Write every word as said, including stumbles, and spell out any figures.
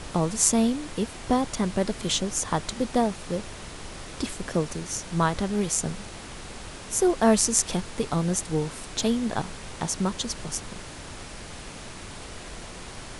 All the same, if bad-tempered officials had to be dealt with, difficulties might have arisen. So Ursus kept the honest wolf chained up as much as possible.